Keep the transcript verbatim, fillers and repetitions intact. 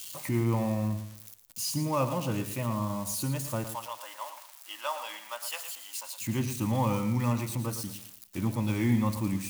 que en six mois avant, j'avais fait un semestre à l'étranger en Thaïlande. Et là, on a eu une matière qui s'intitulait justement euh, moule à injection plastique. Et donc, on avait eu une introduction